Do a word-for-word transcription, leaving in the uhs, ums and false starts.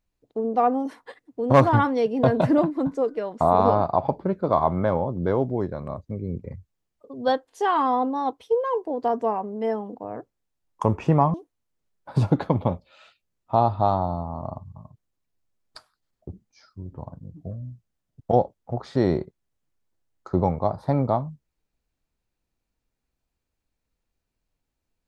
음, 나는 우는 사람 얘기는 들어본 적이 없어. 아, 아, 파프리카가 안 매워? 매워 보이잖아, 생긴 게. 맵지 않아. 피망보다도 안 매운걸? 그럼 피망? 잠깐만. 하하, 고추도 아니고. 어, 혹시 그건가? 생강?